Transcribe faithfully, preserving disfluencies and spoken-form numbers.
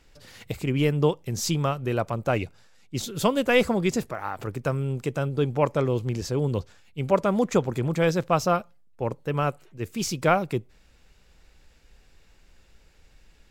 escribiendo encima de la pantalla. Y son detalles como que dices, ah, ¿por qué, tan, qué tanto importan los milisegundos? Importan mucho porque muchas veces pasa por temas de física que